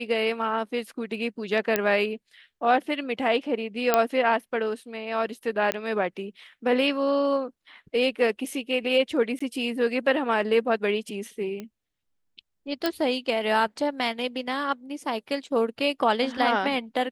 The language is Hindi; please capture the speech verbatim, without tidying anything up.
गए वहां, फिर स्कूटी की पूजा करवाई और फिर मिठाई खरीदी और फिर आस पड़ोस में और रिश्तेदारों में बांटी। भले ही वो एक किसी के लिए छोटी सी चीज होगी पर हमारे लिए बहुत बड़ी चीज थी। ये तो सही कह रहे हो आप। जब मैंने भी ना अपनी साइकिल छोड़ के कॉलेज लाइफ में हाँ। एंटर